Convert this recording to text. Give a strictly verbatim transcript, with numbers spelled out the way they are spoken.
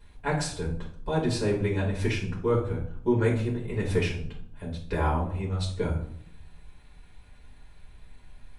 Accident, by disabling an efficient worker, will make him inefficient, and down he must go.